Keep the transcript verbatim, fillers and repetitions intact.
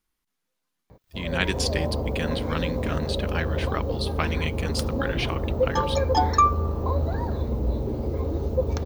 The United States begins running guns to Irish rebels fighting against the British occupiers.